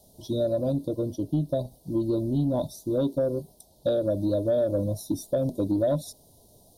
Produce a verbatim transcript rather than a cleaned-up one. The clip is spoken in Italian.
Generalmente concepita, Wilhelmina Slater era di avere un assistente diverso